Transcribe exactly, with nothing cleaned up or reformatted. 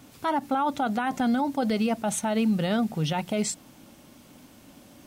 Para Plauto, a data não poderia passar em branco, já que a história